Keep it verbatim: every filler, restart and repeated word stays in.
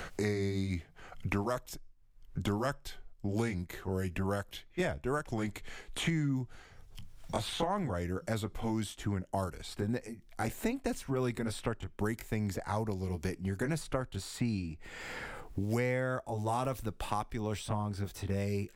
a direct direct link or a direct yeah direct link to a songwriter as opposed to an artist. And I think that's really going to start to break things out a little bit, and you're going to start to see where a lot of the popular songs of today